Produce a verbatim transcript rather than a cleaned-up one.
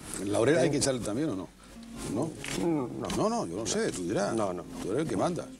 ¿Laurel hay que echarle también o no? ¿No? No, no, no yo no sé, tú dirás. No, no. Tú eres el que mandas.